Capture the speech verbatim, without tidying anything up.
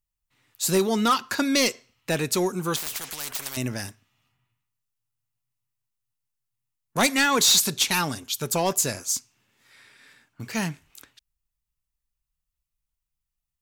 So they will not commit that it's Orton versus Triple H in the main event. Right now, it's just a challenge. That's all it says. Okay.